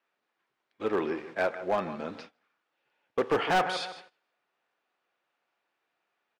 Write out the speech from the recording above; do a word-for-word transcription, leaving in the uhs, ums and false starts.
literally at one ment, but perhaps